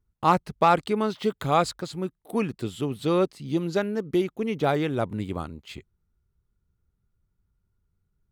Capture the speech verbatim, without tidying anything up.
اَتھ پارکہِ منٛز چھِ خاص قٕسمٕک کُلۍ تہٕ زُو ذٲژ یِم زَن نہٕ بیٛیہِ کُنہِ جایہِ لَبنہٕ یِوان چھِ ۔